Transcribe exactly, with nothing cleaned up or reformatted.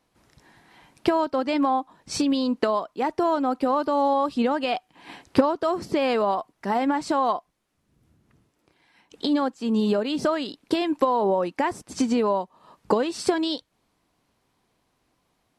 京都でも市民と野党の共同を広げ、京都府政を変えましょう。命に寄り添い憲法を生かす知事をご一緒に。